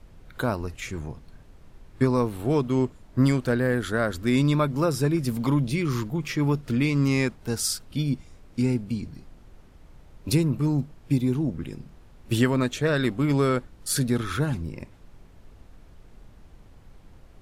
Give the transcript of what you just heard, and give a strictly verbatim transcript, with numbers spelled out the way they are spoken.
кала чего-то, пила воду, не утоляя жажды, и не могла залить в груди жгучего тления тоски и обиды. День был перерублен, в его начале было содержание.